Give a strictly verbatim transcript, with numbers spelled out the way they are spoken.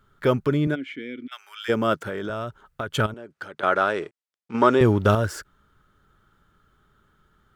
કંપનીના શેરના મૂલ્યમાં થયેલા અચાનક ઘટાડાએ મને ઉદાસ